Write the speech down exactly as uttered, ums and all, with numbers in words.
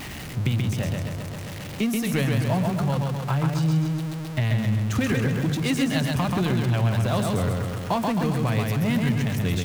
Binte. Instagram is often called I G, and Twitter, which isn't as popular in Taiwan as elsewhere, often goes by its Mandarin translation